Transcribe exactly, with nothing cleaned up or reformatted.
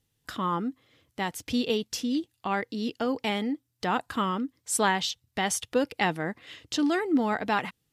com. That's P-A-T-R-E-O-N dot com slash best book ever to learn more about